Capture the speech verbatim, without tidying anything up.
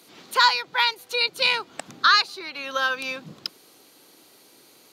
Tell your friends too, too. I sure do love you.